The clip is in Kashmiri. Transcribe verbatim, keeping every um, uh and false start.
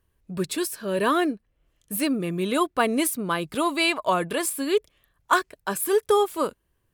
بہٕ چھس حیران ز مےٚ میلیوو پننس مایکروویو آرڈرس سۭتۍ اکھ اصل تحفہٕ۔